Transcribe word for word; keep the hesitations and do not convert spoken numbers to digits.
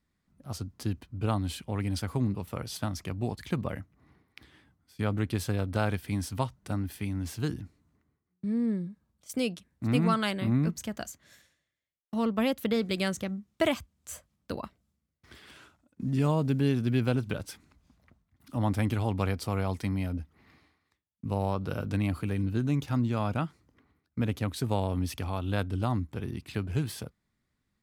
alltså typ branschorganisation då för svenska båtklubbar. Så jag brukar säga att där det finns vatten finns vi. Mm. Snygg. Snygg mm. one-liner. Mm. Uppskattas. Hållbarhet för dig blir ganska brett då. Ja, det blir, det blir väldigt brett. Om man tänker hållbarhet så har det allting med vad den enskilda individen kan göra. Men det kan också vara om vi ska ha L E D-lampor i klubbhuset.